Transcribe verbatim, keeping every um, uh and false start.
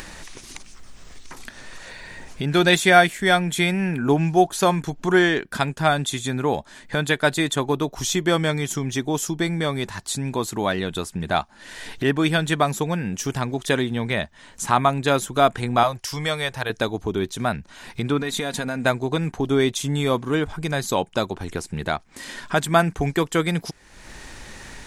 인도네시아 휴양지인 롬복섬 북부를 강타한 지진으로 현재까지 적어도 구십여 명이 숨지고 수백 명이 다친 것으로 알려졌습니다. 일부 현지 방송은 주 당국자를 인용해 사망자 수가 백사십이 명에 달했다고 보도했지만 인도네시아 재난당국은 보도의 진위 여부를 확인할 수 없다고 밝혔습니다. 하지만 본격적인 구...